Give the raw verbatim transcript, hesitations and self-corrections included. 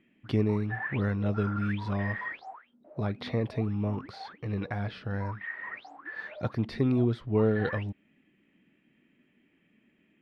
beginning where another leaves off, like chanting monks in an ashram, a continuous word of